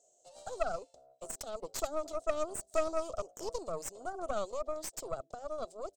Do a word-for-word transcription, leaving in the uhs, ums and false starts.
Hello, it's time to challenge your friends, family, and even those know-it-all neighbors to a battle of wit